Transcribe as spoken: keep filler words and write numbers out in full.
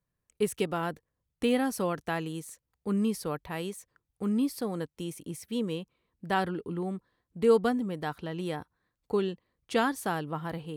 اس کے بعد تیرہ سو اڈتالیس انیس سو اٹھایس انیس سو انتیس عیسوی میں دارالعلوم دیوبند میں داخلہ لیا کل چار سال وہاں رہے ۔